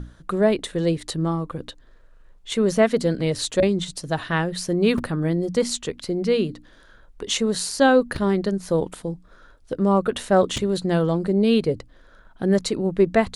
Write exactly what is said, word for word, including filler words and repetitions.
Great relief to Margaret. She was evidently a stranger to the house, a newcomer in the district indeed, but she was so kind and thoughtful that Margaret felt she was no longer needed, and that it would be better